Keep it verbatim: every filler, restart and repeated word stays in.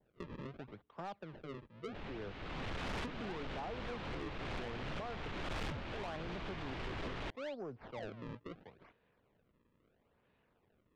This is a crop and faith this year could be a valuable tool for growing marketing, allowing the producer to forward sell new business.